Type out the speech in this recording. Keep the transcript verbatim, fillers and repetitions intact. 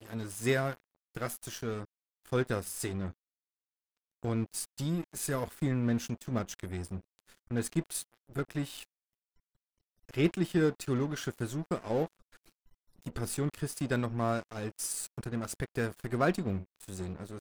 eine sehr drastische Folterszene. Und die ist ja auch vielen Menschen too much gewesen. Und es gibt wirklich redliche theologische Versuche auch, die Passion Christi dann nochmal als unter dem Aspekt der Vergewaltigung zu sehen. Also